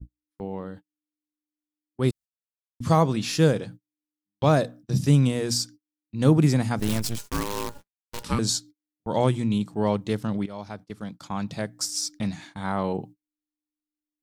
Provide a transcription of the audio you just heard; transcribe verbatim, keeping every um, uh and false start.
for waste. You probably should. But the thing is, nobody's going to have the answers for you because we're all unique. We're all different. We all have different contexts and how